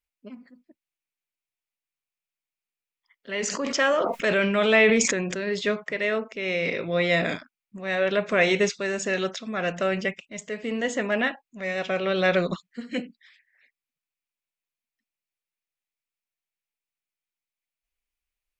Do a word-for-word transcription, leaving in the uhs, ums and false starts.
La he escuchado, pero no la he visto, entonces yo creo que voy a, voy a verla por ahí después de hacer el otro maratón, ya que este fin de semana voy a agarrarlo largo.